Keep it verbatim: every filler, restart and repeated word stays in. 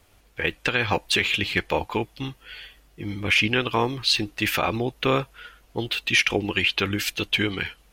Weitere hauptsächliche Baugruppen im Maschinenraum sind die Fahrmotor- und die Stromrichter-Lüftertürme.